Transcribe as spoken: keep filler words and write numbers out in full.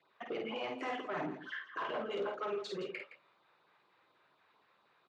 Erbyn hen Derwen ar ymyl y goedwig.